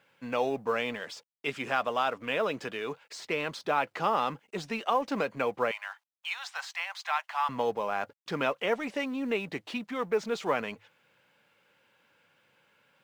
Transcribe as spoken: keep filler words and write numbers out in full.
no-brainers. If you have a lot of mailing to do, Stamps dot com is the ultimate no-brainer. Use the Stamps dot com mobile app to mail everything you need to keep your business running